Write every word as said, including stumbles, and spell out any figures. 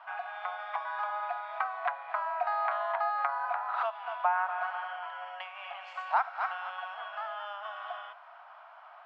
Khâm ban ni sắc